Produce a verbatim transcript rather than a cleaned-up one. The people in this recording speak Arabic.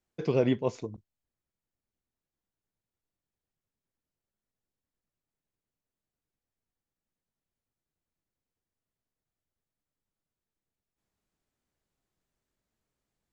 لقيته غريب اصلا.